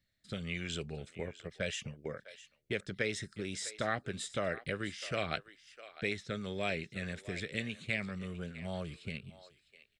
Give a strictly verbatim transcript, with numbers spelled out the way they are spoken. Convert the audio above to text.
It's unusable for professional work. You have to basically stop and start every shot based on the light, and if there's any camera movement at all, you can't use it.